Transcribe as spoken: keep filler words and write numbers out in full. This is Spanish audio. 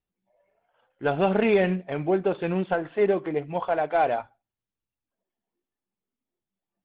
Los dos ríen, envueltos en un salsero que les moja la cara.